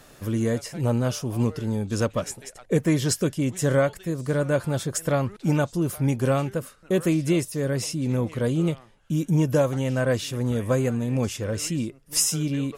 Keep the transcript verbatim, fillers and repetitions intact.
влиять на нашу внутреннюю безопасность. Это и жестокие теракты в городах наших стран, и наплыв мигрантов, это и действия России на Украине, и недавнее наращивание военной мощи России в Сирии